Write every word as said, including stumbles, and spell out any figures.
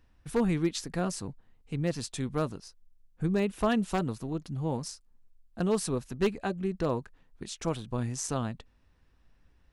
Before he reached the castle, he met his two brothers, who made fine fun of the wooden horse, and also of the big ugly dog which trotted by his side.